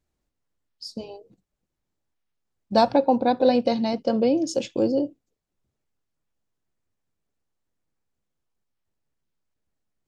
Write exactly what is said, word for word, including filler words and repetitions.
Sim. Dá para comprar pela internet também essas coisas?